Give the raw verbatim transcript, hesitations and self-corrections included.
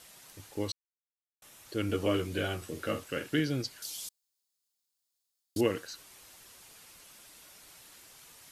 Of course, turn the volume down for copyright reasons. Works.